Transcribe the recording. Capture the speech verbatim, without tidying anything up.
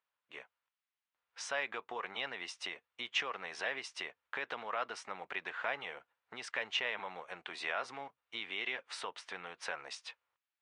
Сайга пор ненависти и черной зависти к этому радостному придыханию, нескончаемому энтузиазму и вере в собственную ценность.